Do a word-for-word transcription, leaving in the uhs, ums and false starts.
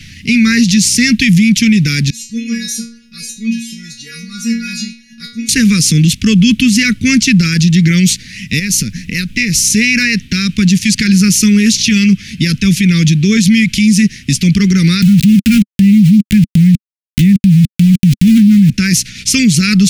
em mais de cento e vinte unidades. Com essa, as condições de armazenagem, a conservação dos produtos e a quantidade de grãos. Essa é a terceira etapa de fiscalização este ano e até o final de dois mil e quinze estão programadas outras três inspeções. Esses esforços governamentais são usados